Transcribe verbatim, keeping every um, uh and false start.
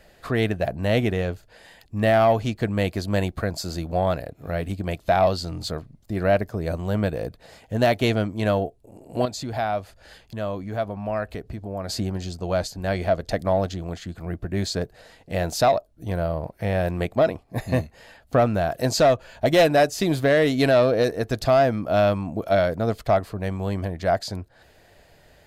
created that negative, now he could make as many prints as he wanted, right? He could make thousands or theoretically unlimited. And that gave him, you know, once you have, you know, you have a market, people want to see images of the West, and now you have a technology in which you can reproduce it and sell it, you know, and make money mm. from that. And so, again, that seems very, you know, at, at the time, um, uh, another photographer named William Henry Jackson